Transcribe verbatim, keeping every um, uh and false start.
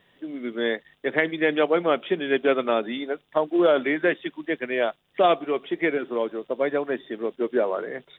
ပြုမိပေမဲ့ရခိုင်ပြည်နယ်မြောက်ပိုင်းမှာဖြစ်နေတဲ့ပြဿနာစီ၁၉၄၈ခုနှစ်ခန့်ကစပြီးတော့ဖြစ်ခဲ့တဲ့ဆိုတော့ကျွန်တော်တပိုင်းကြောင်းနဲ့ရှင်းပြီးတော့ပြောပြပါတယ်